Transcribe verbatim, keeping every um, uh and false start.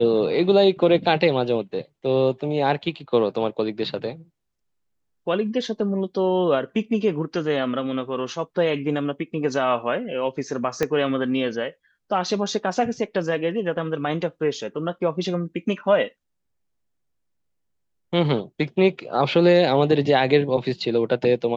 তো এগুলাই করে কাটে মাঝে মধ্যে। তো তুমি আর কি কি করো তোমার কলিগদের সাথে? কলিগদের সাথে মূলত আর পিকনিকে ঘুরতে যাই আমরা, মনে করো সপ্তাহে একদিন আমরা পিকনিকে যাওয়া হয়, এ, অফিসের বাসে করে আমাদের নিয়ে যায়। তো আশেপাশে কাছাকাছি একটা জায়গায় যাই যাতে আমাদের মাইন্ডটা ফ্রেশ হয়। তোমরা কি অফিসে পিকনিক হয়? হুম হুম, পিকনিক আসলে আমাদের যে আগের অফিস ছিল ওটাতে